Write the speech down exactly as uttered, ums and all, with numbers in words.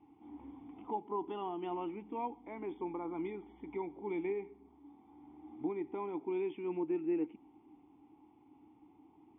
que comprou pela minha loja virtual, Emerson Brasa Music. Esse aqui é um ukulele bonitão, né? O ukulele, deixa eu ver o modelo dele aqui.